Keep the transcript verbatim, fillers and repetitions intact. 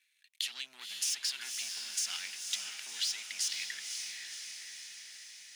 killing more than six hundred people inside due to poor safety standards.